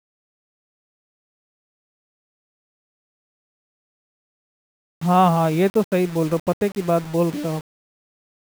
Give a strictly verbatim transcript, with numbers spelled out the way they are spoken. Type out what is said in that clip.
हाँ हाँ, ये तो सही बोल रहे हो, पते की बात बोल रहे हो आप।